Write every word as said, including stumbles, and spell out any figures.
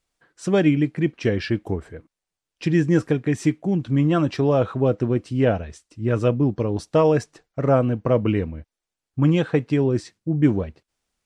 Сварили крепчайший кофе. Через несколько секунд меня начала охватывать ярость. Я забыл про усталость, раны, проблемы. Мне хотелось убивать.